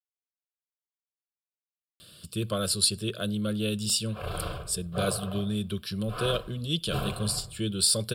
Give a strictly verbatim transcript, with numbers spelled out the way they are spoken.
Par la société Animalia Édition. Cette base de données documentaire unique est constituée de centaines